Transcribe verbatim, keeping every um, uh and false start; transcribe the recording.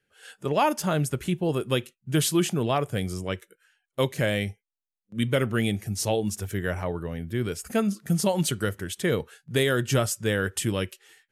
that a lot of times the people that like their solution to a lot of things is like, okay, we better bring in consultants to figure out how we're going to do this. The cons- consultants are grifters too. They are just there to like